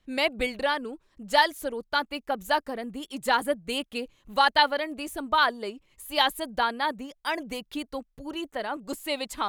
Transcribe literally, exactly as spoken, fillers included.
ਮੈਂ ਬਿਲਡਰਾਂ ਨੂੰ ਜਲ ਸਰੋਤਾਂ 'ਤੇ ਕਬਜ਼ਾ ਕਰਨ ਦੀ ਇਜਾਜ਼ਤ ਦੇ ਕੇ ਵਾਤਾਵਰਣ ਦੀ ਸੰਭਾਲ ਲਈ ਸਿਆਸਤਦਾਨਾਂ ਦੀ ਅਣਦੇਖੀ ਤੋਂ ਪੂਰੀ ਤਰ੍ਹਾਂ ਗੁੱਸੇ ਵਿੱਚ ਹਾਂ।